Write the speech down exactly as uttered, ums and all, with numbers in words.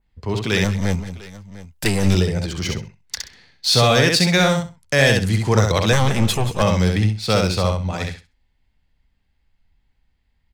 påskelænger, men det er en længere diskussion. Så jeg tænker, at vi kunne da godt lave en intro, og med vi, så er det så mig.